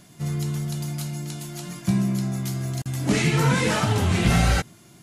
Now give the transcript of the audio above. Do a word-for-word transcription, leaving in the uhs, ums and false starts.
We are young.